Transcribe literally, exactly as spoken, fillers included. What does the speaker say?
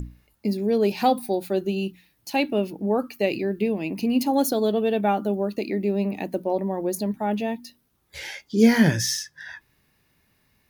is really helpful for the type of work that you're doing. Can you tell us a little bit about the work that you're doing at the Baltimore Wisdom Project? Yes.